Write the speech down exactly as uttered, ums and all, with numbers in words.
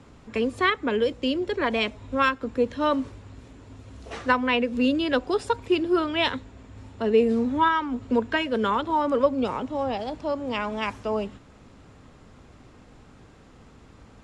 Cánh sát và lưỡi tím rất là đẹp, hoa cực kỳ thơm. Dòng này được ví như là quốc sắc thiên hương đấy ạ. Bởi vì hoa một cây của nó thôi, một bông nhỏ thôi là rất thơm ngào ngạt rồi.